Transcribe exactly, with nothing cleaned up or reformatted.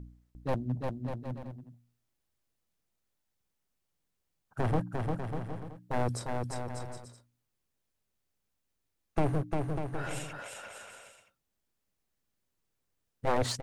Evet, evet, evet. Ya işte